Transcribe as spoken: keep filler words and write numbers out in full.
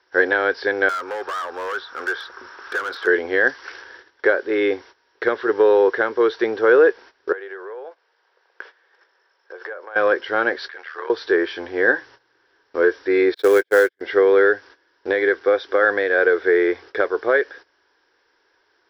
Right now it's in uh, mobile mode. I'm just demonstrating here. Got the comfortable composting toilet ready to roll. I've got my electronics control station here with the solar charge controller, negative bus bar made out of a copper pipe.